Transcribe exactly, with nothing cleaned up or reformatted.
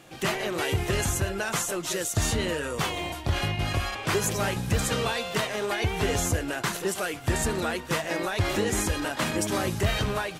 That and like this and not so just chill. It's like this and like that and like this and uh, it's like this and like that and like this and uh, it's like that and like